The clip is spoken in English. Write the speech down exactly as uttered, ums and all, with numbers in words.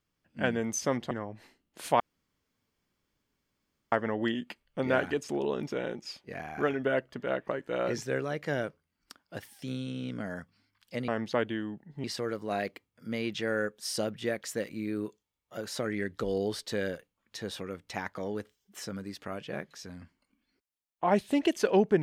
mm. and then sometimes, you know, five, five in a week, and yeah. that gets a little intense. Yeah. Running back to back like that. Is there like a a theme or any times I do any sort of like major subjects that you uh, sort of your goals to to sort of tackle with some of these projects? And I think it's open